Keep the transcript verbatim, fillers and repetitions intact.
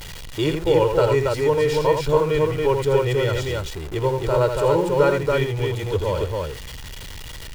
এরপর তাদের জীবনে সব ধরনের বিপর্যয় নেমে আসে এবং তারা চরম দারিদ্র্যে নিমজ্জিত হয়।